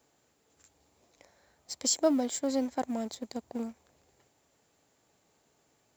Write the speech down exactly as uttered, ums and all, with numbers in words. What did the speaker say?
спасибо большое за информацию такую